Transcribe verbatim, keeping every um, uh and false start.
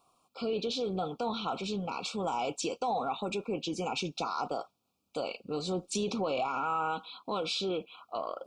可以就是冷冻好，就是拿出来解冻，然后就可以直接拿去炸的。对，比如说鸡腿啊，或者是呃